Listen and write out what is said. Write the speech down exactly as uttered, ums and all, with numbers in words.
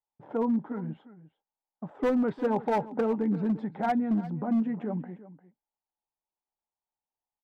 film crews. I've thrown myself off buildings into canyons, bungee jumping.